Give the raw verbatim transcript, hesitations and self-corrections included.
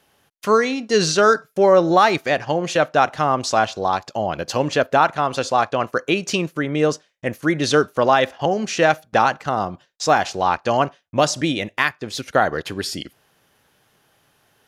free dessert for life at homechef.com slash locked on. That's homechef.com slash locked on for eighteen free meals and free dessert for life. Homechef.com slash locked on. Must be an active subscriber to receive.